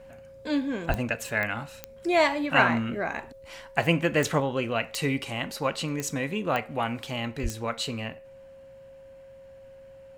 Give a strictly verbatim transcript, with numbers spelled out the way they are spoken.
Mm-hmm. I think that's fair enough. Yeah, you're right, um, you're right. I think that there's probably, like, two camps watching this movie. Like, one camp is watching it